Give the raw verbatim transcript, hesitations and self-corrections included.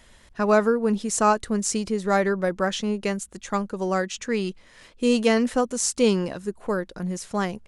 However, when he sought to unseat his rider by brushing against the trunk of a large tree, he again felt the sting of the quirt on his flank.